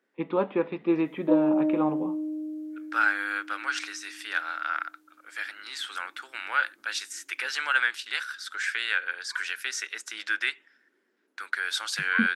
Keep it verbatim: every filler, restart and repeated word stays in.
Et toi, tu as fait tes études à, à quel endroit? Bah, euh, bah moi, je les ai fait à, à, vers Nice, aux alentours. Moi, bah, c'était quasiment la même filière. Ce que je fais, euh, ce que j'ai fait, c'est S T I deux D. Donc, euh, sciences euh,